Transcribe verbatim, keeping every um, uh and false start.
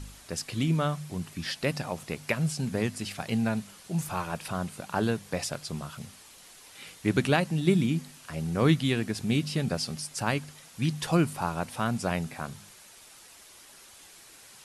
das Klima und wie Städte auf der ganzen Welt sich verändern, um Fahrradfahren für alle besser zu machen. Wir begleiten Lilly, ein neugieriges Mädchen, das uns zeigt, wie toll Fahrradfahren sein kann.